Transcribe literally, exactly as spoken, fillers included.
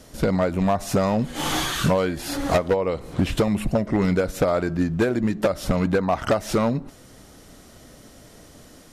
Isso é mais uma ação. Nós agora estamos concluindo essa área de delimitação e demarcação.